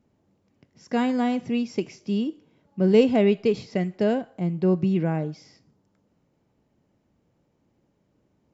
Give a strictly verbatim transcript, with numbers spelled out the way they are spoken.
Skyline three sixty Malay Heritage Centre and Dobbie Rise